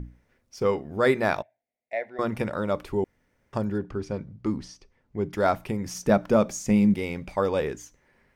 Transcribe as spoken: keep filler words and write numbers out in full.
So right now, everyone can earn up to a one hundred percent boost with DraftKings stepped up same game parlays.